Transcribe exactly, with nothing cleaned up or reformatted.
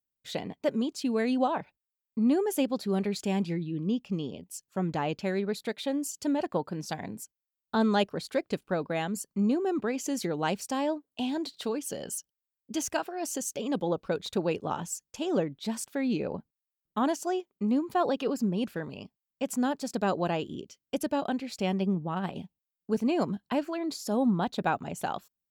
that meets you where you are. Noom is able to understand your unique needs, from dietary restrictions to medical concerns. Unlike restrictive programs, Noom embraces your lifestyle and choices. Discover a sustainable approach to weight loss, tailored just for you. Honestly, Noom felt like it was made for me. It's not just about what I eat, it's about understanding why. With Noom, I've learned so much about myself.